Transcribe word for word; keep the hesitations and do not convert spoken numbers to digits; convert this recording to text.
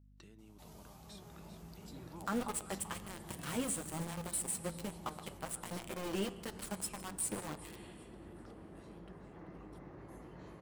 an uns als eine Reise, sondern das ist wirklich auch etwas, eine erlebte Transformation.